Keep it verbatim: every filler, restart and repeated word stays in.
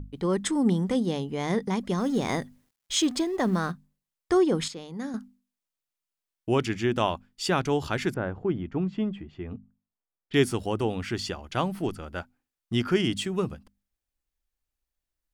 许多著名的演员来表演，是真的吗？都有谁呢？我只知道下周还是在会议中心举行，这次活动是小张负责的，你可以去问问。